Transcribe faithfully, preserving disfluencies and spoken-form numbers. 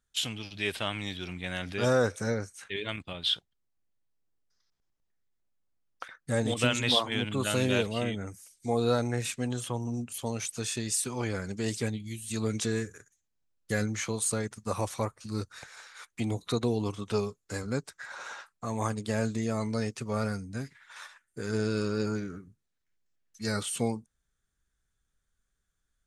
Sundur diye tahmin ediyorum, genelde Evet, evet. sevilen bir padişah. Yani ikinci Modernleşme Mahmut'u yönünden sayıyorum belki. aynen. Modernleşmenin sonun, sonuçta şeysi o yani. Belki hani yüz yıl önce gelmiş olsaydı daha farklı bir noktada olurdu da devlet. Ama hani geldiği andan itibaren de eee yani son